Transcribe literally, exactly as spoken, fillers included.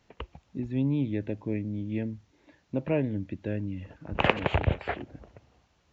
Извини, я такое не ем. На правильном питании, а ты наша посуда.